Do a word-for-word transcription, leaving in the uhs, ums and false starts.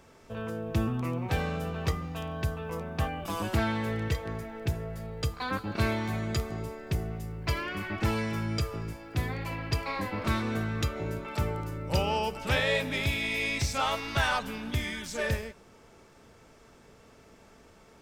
Oh, play me some mountain music.